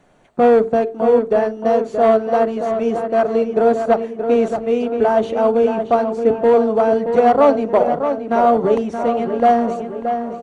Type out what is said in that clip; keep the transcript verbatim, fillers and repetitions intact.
Perfect move, the next on line is Mister Lindros. Kiss Me, flash away, Fancy Pull, while Geronimo now racing in last.